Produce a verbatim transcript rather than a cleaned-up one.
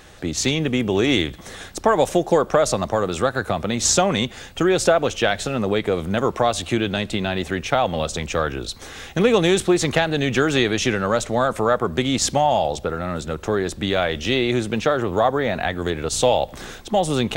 Be seen to be believed. It's part of a full court press on the part of his record company, Sony, to reestablish Jackson in the wake of never prosecuted nineteen ninety-three child molesting charges. In legal news, police in Camden, New Jersey have issued an arrest warrant for rapper Biggie Smalls, better known as Notorious B I G, who's been charged with robbery and aggravated assault. Smalls was in